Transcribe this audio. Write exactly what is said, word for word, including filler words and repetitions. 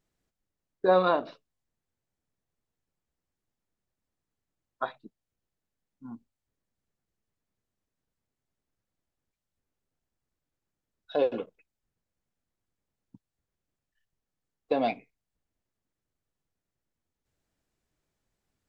تمام. احكي. مم. حلو. تمام.